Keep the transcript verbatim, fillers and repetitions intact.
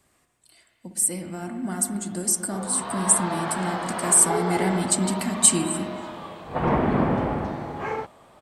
Observar o máximo de dois campos de conhecimento na aplicação é meramente indicativo.